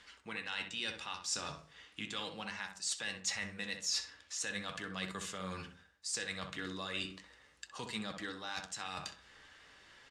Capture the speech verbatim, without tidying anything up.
when an idea pops up, you don't want to have to spend ten minutes setting up your microphone, setting up your light, hooking up your laptop,